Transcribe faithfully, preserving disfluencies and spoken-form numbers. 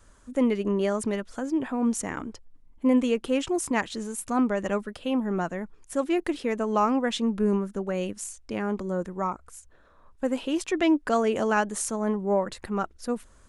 The knitting needles made a pleasant home sound, and in the occasional snatches of slumber that overcame her mother, Sylvia could hear the long rushing boom of the waves down below the rocks, for the Haysterbank gully allowed the sullen roar to come up so